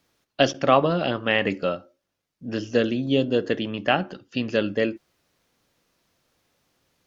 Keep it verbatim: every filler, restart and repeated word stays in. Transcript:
Es troba a Amèrica: des de l'illa de Trinitat fins al delta del Nil.